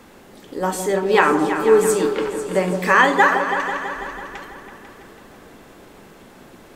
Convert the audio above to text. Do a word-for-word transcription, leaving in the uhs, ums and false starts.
La serviamo così ben calda.